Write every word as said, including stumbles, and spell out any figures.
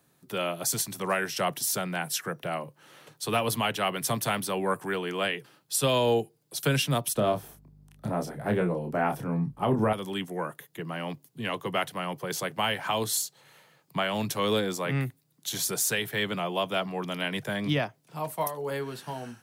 the assistant to the writer's job to send that script out. So that was my job, and sometimes they'll work really late. So I was finishing up stuff, and I was like, I gotta go to the bathroom. I would rather leave work, get my own, you know, go back to my own place. Like my house, my own toilet is like mm. just a safe haven. I love that more than anything. Yeah. How far away was home?